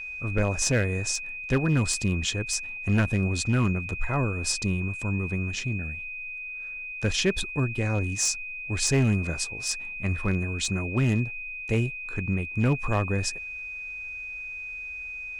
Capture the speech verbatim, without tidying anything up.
of Belisarius, there were no steamships, and nothing was known of the power of steam for moving machinery. The ships or galleys were sailing vessels, and when there was no wind, they could make no progress.